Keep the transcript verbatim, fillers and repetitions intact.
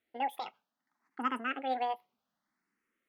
no stamp. So that does not agree with